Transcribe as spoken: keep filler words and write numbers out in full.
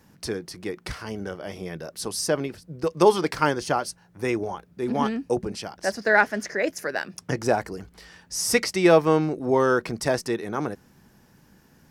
to to get kind of a hand up. So seventy th- those are the kind of the shots they want. They mm-hmm. want open shots. That's what their offense creates for them. Exactly. sixty of them were contested, and I'm going to